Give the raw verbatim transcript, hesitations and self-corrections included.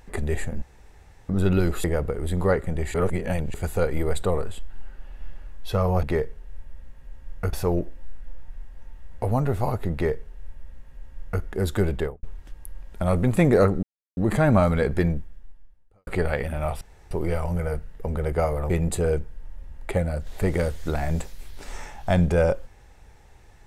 condition. It was a loose figure, but it was in great condition. I could get it for thirty US dollars. So I get, I thought, I wonder if I could get a, as good a deal. And I'd been thinking, we came home and it had been percolating, and I thought, yeah, I'm gonna, I'm gonna go. And I've been to kind of figure land, and uh,